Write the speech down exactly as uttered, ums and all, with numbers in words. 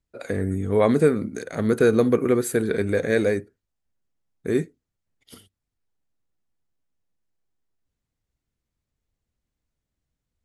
يعني هو عامة، عامة اللمبة الأولى بس اللي اللي هي العيد. إيه؟